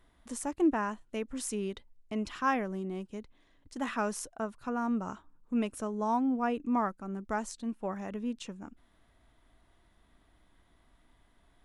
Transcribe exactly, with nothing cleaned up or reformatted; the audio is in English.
The second bath they proceed, entirely naked, to the house of Kalamba, who makes a long white mark on the breast and forehead of each of them.